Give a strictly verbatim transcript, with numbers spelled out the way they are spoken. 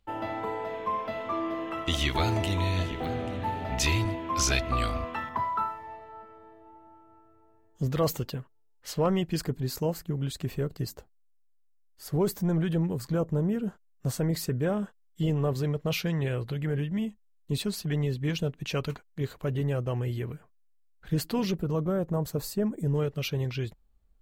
Евангелие день за днем. Здравствуйте, с вами епископ Переславский, Угличский феоктист. Свойственным людям взгляд на мир, на самих себя и на взаимоотношения с другими людьми несет в себе неизбежный отпечаток грехопадения Адама и Евы. Христос же предлагает нам совсем иное отношение к жизни.